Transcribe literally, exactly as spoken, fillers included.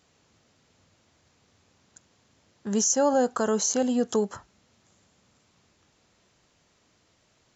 веселая карусель ютуб